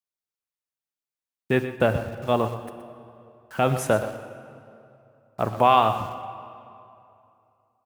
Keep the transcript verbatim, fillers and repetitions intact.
ستة غلط. خمسة. أربعة.